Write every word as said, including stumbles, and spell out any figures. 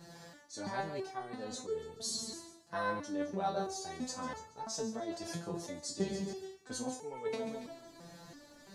So how do we carry those wounds and live well at the same time? That's a very difficult thing to do, because often when we're